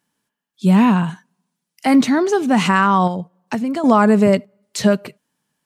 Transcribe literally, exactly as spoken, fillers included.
Yeah. In terms of the how, I think a lot of it took